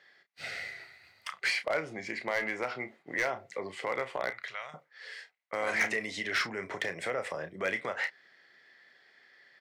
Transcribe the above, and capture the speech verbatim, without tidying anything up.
Ich weiß es nicht. Ich meine, die Sachen, ja, also Förderverein, klar. Ähm, hat ja nicht jede Schule einen potenten Förderverein. Überleg mal.